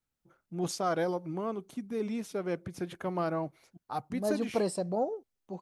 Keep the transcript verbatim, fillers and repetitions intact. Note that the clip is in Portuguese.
Mussarela, mano, que delícia, velho, pizza de camarão. A pizza Mas de. o preço é bom?